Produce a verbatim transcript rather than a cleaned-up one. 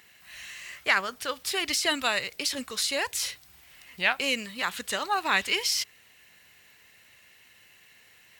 Ja, want op twee december is er een concert. Ja. In, ja, vertel maar waar het is.